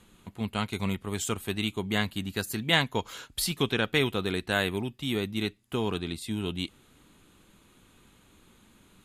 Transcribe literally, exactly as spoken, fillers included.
appunto anche con il professor Federico Bianchi di Castelbianco, psicoterapeuta dell'età evolutiva e direttore dell'Istituto di